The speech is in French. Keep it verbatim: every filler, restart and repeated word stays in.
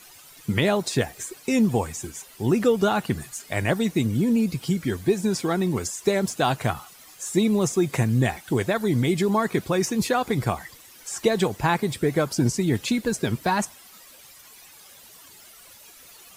Mail checks, invoices, legal documents, and everything you need to keep your business running with Stamps dot com. Seamlessly connect with every major marketplace and shopping cart. Schedule package pickups and see your cheapest and fast